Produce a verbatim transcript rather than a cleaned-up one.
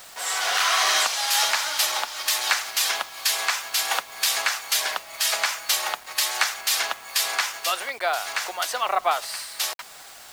Doncs vinga, comencem el repàs.